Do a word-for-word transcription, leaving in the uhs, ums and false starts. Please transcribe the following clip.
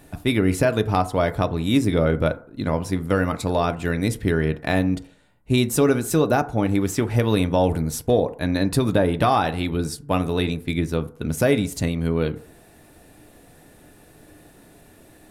figure. He sadly passed away a couple of years ago, but, you know, obviously very much alive during this period. And he'd sort of, still at that point, he was still heavily involved in the sport. And until the day he died, he was one of the leading figures of the Mercedes team, who were